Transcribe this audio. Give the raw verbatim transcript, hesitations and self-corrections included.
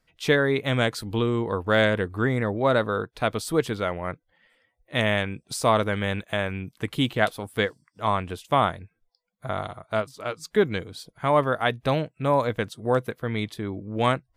cherry, M X blue, or red, or green, or whatever type of switches I want, and solder them in, and the keycaps will fit on just fine. Uh, that's that's good news. However, I don't know if it's worth it for me to want